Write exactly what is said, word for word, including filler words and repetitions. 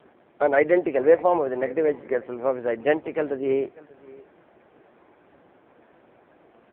and identical, waveform of the negative edge gas sulfur is identical to the